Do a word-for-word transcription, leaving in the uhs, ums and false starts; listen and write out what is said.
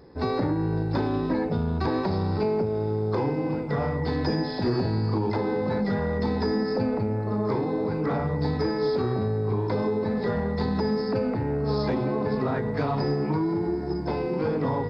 Seems like I'm moving off